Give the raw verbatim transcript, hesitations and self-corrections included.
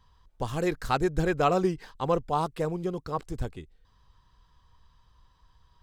পাহাড়ের খাদের ধারে দাঁড়ালেই আমার পা কেমন যেন কাঁপতে থাকে।